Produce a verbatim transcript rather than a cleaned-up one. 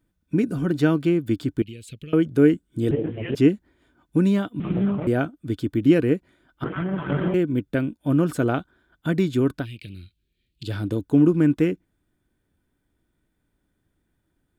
ᱢᱤᱫᱦᱚᱲ ᱡᱟᱣᱜᱮ ᱣᱤᱠᱤᱯᱤᱰᱤᱭᱟ ᱥᱟᱯᱲᱟᱣᱤᱡ ᱫᱚᱭ ᱧᱮᱞ ᱟᱠᱟᱫᱟ ᱡᱮ ᱩᱱᱤᱭᱟᱜ ᱨᱮᱭᱟᱜ ᱣᱤᱠᱤᱯᱤᱰᱤᱭᱟ ᱨᱮ ᱢᱤᱫᱴᱟᱝ ᱚᱱᱚᱞ ᱥᱟᱞᱟᱜ ᱟᱹᱰᱤ ᱡᱚᱲ ᱛᱟᱦᱮᱸ ᱠᱟᱱᱟ, ᱡᱟᱦᱟᱸ ᱫᱚ ᱠᱩᱢᱲᱩ ᱢᱮᱱᱛᱮ